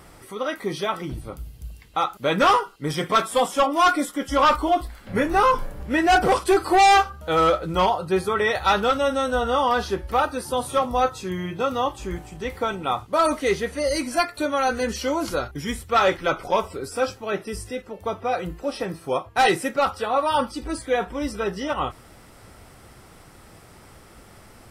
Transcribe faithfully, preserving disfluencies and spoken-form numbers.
Il faudrait que j'arrive. Ah, bah non! Mais j'ai pas de sang sur moi, qu'est-ce que tu racontes? Mais non! Mais n'importe quoi! Euh, non, désolé. Ah non, non, non, non, non, hein, j'ai pas de sang sur moi, tu... Non, non, tu, tu déconnes là. Bah ok, j'ai fait exactement la même chose, juste pas avec la prof, ça je pourrais tester, pourquoi pas, une prochaine fois. Allez, c'est parti, on va voir un petit peu ce que la police va dire.